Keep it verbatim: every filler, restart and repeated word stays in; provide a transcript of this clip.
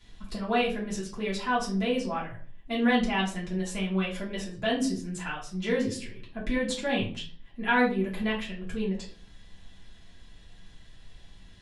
often away from Missus Clear's house in Bayswater, and rent absent in the same way from Missus Bensusan's house in Jersey Street, appeared strange, and argued a connection between the two.